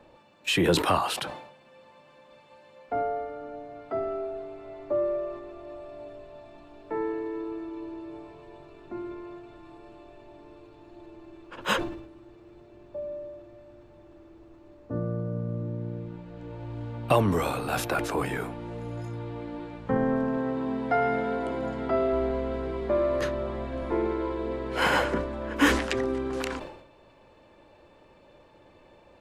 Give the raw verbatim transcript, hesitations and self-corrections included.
She has passed. Umbra left that for you.